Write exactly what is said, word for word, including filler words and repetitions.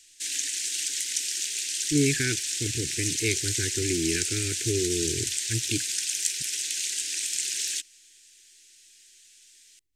นี่ครับของผมเป็นเอกภาษาเกาหลีแล้วก็โทอังกฤษ